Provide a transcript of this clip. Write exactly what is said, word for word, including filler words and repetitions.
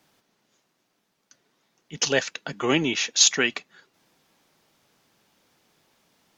It left a greenish streak.